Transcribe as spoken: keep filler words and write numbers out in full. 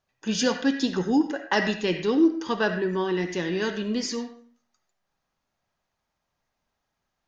Plusieurs petits groupes habitaient donc probablement à l'intérieur d'une maison.